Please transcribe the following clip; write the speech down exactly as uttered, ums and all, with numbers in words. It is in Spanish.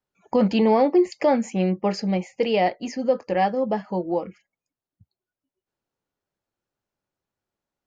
Continuó en Wisconsin por su maestría y su doctorado bajo Wolf.